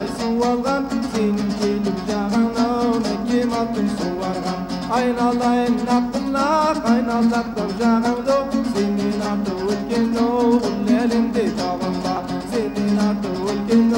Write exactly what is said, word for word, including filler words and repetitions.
Suvargan senin gelip jağına kematın suvargan aynalayın akıllar aynalar jağında senin adı ülken o elinde